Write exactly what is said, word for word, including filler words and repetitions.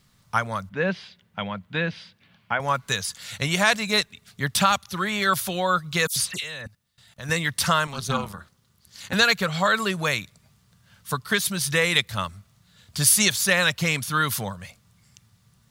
I want this, I want this, I want this. And you had to get your top three or four gifts in, and then your time was over. And then I could hardly wait for Christmas Day to come to see if Santa came through for me.